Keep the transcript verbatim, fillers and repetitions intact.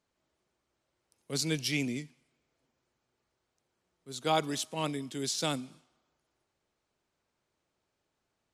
It wasn't a genie. It was God responding to his son.